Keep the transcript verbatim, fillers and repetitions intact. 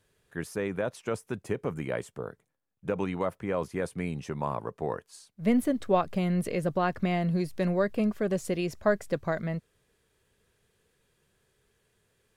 Say that's just the tip of the iceberg. W F P L's Yasmin Jama reports. Vincent Watkins is a black man who's been working for the city's Parks Department